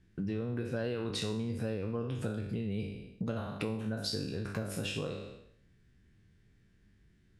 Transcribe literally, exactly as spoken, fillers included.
ديونج فايق وتشاوميني فايق برضه، فالاتنين ايه ممكن احطهم في نفس الكفة شوية.